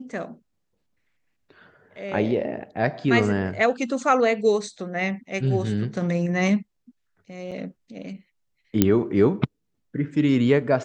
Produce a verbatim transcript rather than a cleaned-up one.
Então, Aí é, é aquilo, mas né? é o que tu falou, é gosto, né? É gosto Uhum. também, né? É, é. Eu, eu preferiria gastar